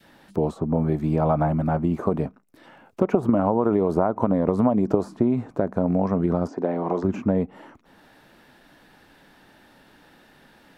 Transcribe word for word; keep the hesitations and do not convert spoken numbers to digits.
spôsobom vyvíjala najmä na východe. To, čo sme hovorili o zákonnej rozmanitosti, tak môžem vyhlásiť aj o rozličnej